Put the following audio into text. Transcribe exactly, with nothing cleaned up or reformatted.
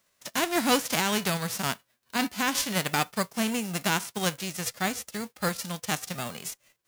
I'm your host, Allie Domersant. I'm passionate about proclaiming the gospel of Jesus Christ through personal testimonies.